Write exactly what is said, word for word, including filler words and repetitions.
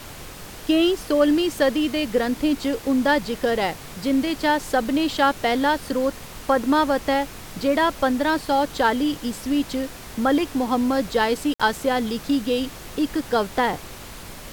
केईं सोह्‌लमीं सदी दे ग्रंथें च उं'दा जिकर ऐ, जिं'दे चा सभनें शा पैह्‌ला स्रोत पद्मावत ऐ, जेह्‌ड़ा पंदरां सौ चाली ईस्वी च मलिक मुहम्मद जायसी आसेआ लिखी गेई इक कविता ऐ।